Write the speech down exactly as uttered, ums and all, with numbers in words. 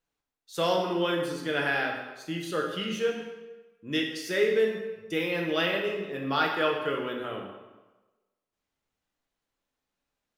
Solomon Williams is going to have Steve Sarkisian, Nick Saban, Dan Lanning, and Mike Elko in home.